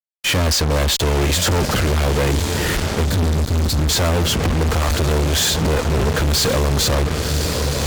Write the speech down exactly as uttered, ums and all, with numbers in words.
share some of their stories, talk through how they, they kind of look after themselves, but look after those that will kind of sit alongside